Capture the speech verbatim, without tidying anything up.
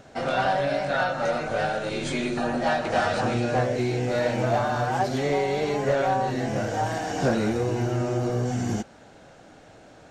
Hare Om.